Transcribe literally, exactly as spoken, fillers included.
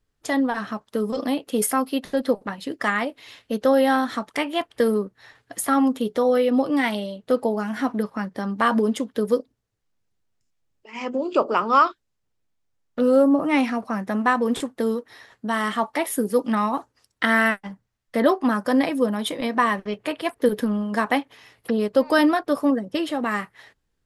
chân và học từ vựng ấy, thì sau khi tôi thuộc bảng chữ cái thì tôi ờ, học cách ghép từ. Xong thì tôi mỗi ngày tôi cố gắng học được khoảng tầm ba bốn chục từ vựng. Ba bốn chục lận á? Ừ, mỗi ngày học khoảng tầm ba bốn chục từ và học cách sử dụng nó. À, cái lúc mà cân nãy vừa nói chuyện với bà về cách ghép từ thường gặp ấy thì tôi quên mất tôi không giải thích cho bà.